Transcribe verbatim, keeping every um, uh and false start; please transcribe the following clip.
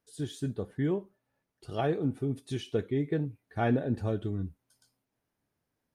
sind dafür, dreiundfünfzig dagegen, keine Enthaltungen.